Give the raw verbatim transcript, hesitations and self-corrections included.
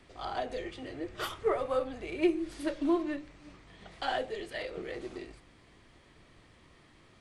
Others, probably some of the others I already missed.